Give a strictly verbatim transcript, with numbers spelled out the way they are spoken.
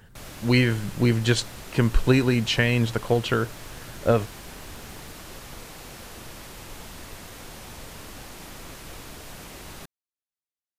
we've we've just completely changed the culture of